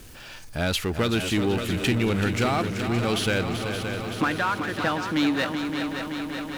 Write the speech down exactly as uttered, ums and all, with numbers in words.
As for whether she will continue in her job, Reno said, "My doctor tells me that